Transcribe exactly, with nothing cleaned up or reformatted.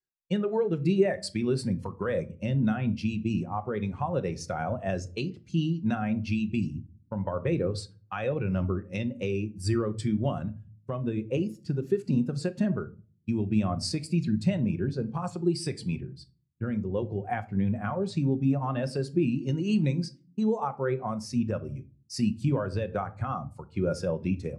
In the world of D X, be listening for Greg N nine G B operating holiday style as eight P nine G B from Barbados, I O T A number N A zero two one, from the eighth to the fifteenth of September. He will be on sixty through ten meters and possibly six meters. During the local afternoon hours, he will be on S S B. In the evenings, he will operate on C W. See Q R Z dot com for Q S L details.